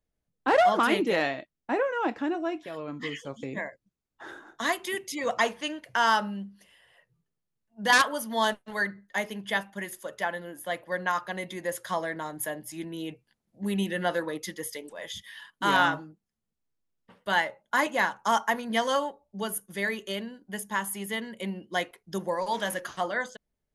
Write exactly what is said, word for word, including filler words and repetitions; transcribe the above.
I don't I'll mind it. it. I don't know. I kind of like yellow and blue, Sophie. Either. I do too. I think um, that was one where I think Jeff put his foot down and was like, we're not going to do this color nonsense. You need, we need another way to distinguish. Yeah. Um, but I, yeah, uh, I mean, yellow was very in this past season in like the world as a color. So